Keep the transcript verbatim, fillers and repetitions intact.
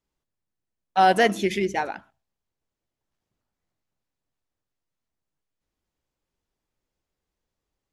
呃，再提示一下吧。